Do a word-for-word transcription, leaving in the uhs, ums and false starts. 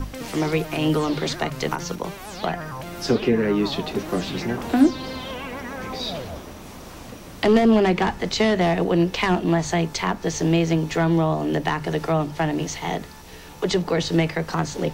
from every angle and perspective possible. But it's okay that I used your toothbrush, isn't it? Mm-hmm. Thanks. And then when I got the chair there, it wouldn't count unless I tapped this amazing drum roll in the back of the girl in front of me's head, which of course would make her constantly